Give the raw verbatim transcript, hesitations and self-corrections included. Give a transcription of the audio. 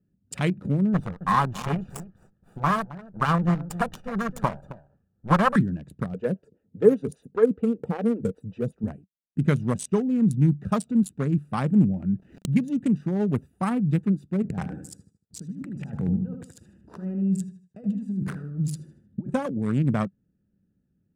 Tight corners or odd shapes, flat, rounded, textured, or tall. Whatever your next project, there's a spray paint pattern that's just right. Because Rust-Oleum's new Custom Spray five in one gives you control with five different spray patterns. So you can tackle nooks, crannies, edges, and curves without worrying about